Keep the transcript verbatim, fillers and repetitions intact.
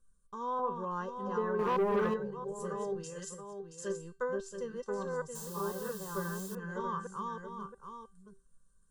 All right, and there we go. Says first to it, first, slide, burn, on, on, on.